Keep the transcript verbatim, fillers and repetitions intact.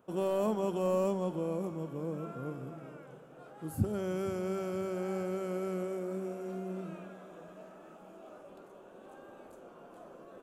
مقام مقام مقام مقام حسين